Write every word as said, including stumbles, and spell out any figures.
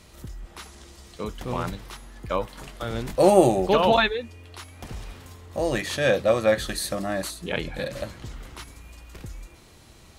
Go Twyman. Go. Twyman. Oh! Go, Go Twyman! Holy shit, that was actually so nice. Yeah, you yeah.